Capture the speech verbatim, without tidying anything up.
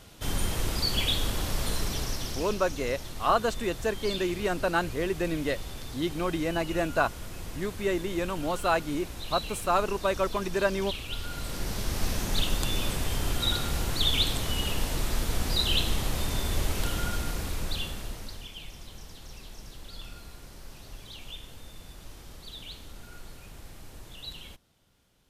Phone ಬಗ್ಗೆ ಆದಷ್ಟು ಎಚ್ಚರಿಕೆಯಿಂದ ಇರಿ ಅಂತ ನಾನು ಹೇಳಿದ್ದೆ ನಿಮ್ಗೆ. ಈಗ ನೋಡಿ ಏನಾಗಿದೆ ಅಂತ. ಯು ಪಿ ಐಲಿ ಏನೋ ಮೋಸ ಆಗಿ ಹತ್ತು ಸಾವಿರ ರೂಪಾಯಿ ಕಳ್ಕೊಂಡಿದ್ದೀರಾ ನೀವು.